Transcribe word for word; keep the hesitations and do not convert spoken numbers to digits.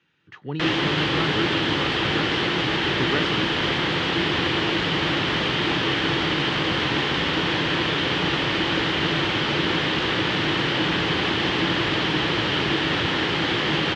twenty-eight